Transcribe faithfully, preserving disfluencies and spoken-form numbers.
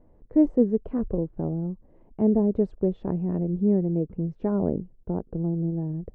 Chris is a capital fellow, and I just wish I had him here to make things jolly, thought the lonely lad.